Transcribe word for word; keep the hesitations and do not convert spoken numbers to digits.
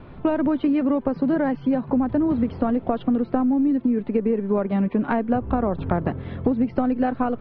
Ular bo'yicha Yevropa sudi Rossiya hukumatini o'zbekistonlik qochqin Rustam Mo'minovning yurtiga berib yuborgani uchun ayblab qaror chiqardi. O'zbekistonliklar xalq